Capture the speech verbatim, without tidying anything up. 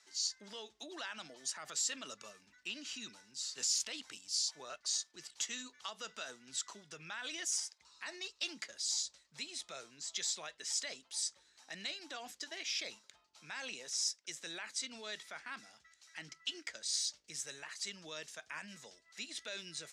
Although all animals have a similar bone, in humans, the stapes works with two other bones called the malleus and the incus. These bones, just like the stapes, are named after their shape. Malleus is the Latin word for hammer, and incus is the Latin word for anvil. These bones are